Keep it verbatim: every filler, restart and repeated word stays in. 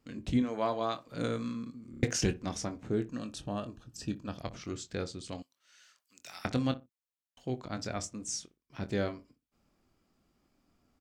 Tino Wara ähm, wechselt nach Sankt Pölten und zwar im Prinzip nach Abschluss der Saison. Und da hatte man Druck. Also erstens hat er